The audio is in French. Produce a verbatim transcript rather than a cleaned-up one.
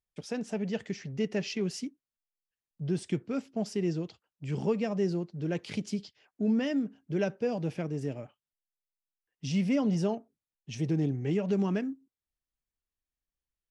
sur scène, ça veut dire que je suis détaché aussi de ce que peuvent penser les autres, du regard des autres, de la critique ou même de la peur de faire des erreurs. J'y vais en me disant, je vais donner le meilleur de moi-même